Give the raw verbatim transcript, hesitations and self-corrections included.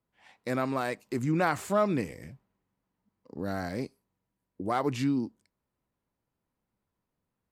And I'm like, if you're not from there, right, why would you